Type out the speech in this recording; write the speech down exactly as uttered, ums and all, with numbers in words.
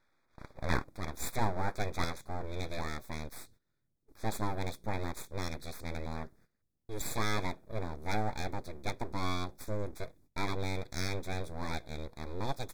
No, but still working Josh Gordon into the offense. Chris Logan is pretty much non-existent anymore. You saw that, you know, they were able to get the ball to Edelman and James White, and, and multiple